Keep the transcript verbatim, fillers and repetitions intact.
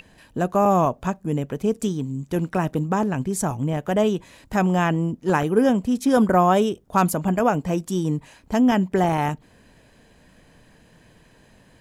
แล้วก็พักอยู่ในประเทศจีนจนกลายเป็นบ้านหลังที่สองเนี่ยก็ได้ทำงานหลายเรื่องที่เชื่อมร้อยความสัมพันธ์ระหว่างไทยจีนทั้งงานแปล